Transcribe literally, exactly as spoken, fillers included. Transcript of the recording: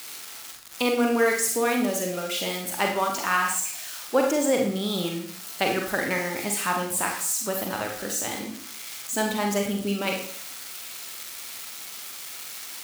And when we're exploring those emotions, I'd want to ask, what does it mean that your partner is having sex with another person? Sometimes I think we might